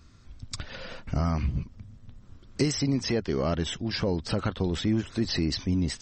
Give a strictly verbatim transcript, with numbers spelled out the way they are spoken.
ეს ინიციატივა არის უშუალოდ საქართველოს იუსტიციის მინისტრ